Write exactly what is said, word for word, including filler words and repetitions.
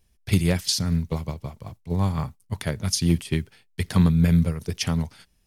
P D Fs and blah, blah, blah, blah, blah. Okay, that's YouTube. Become a member of the channel.